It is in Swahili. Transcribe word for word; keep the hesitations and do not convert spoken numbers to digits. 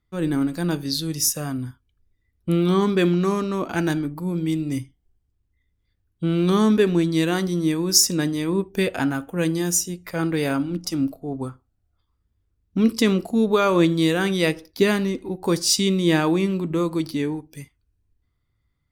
Linaonekana vizuri sana. Ng'ombe mnono ana miguu minne. Ng'ombe mwenye rangi nyeusi na nyeupe anakula nyasi kando ya mti mkubwa. Mti mkubwa wenye rangi ya kijani uko chini ya wingu dogo jeupe.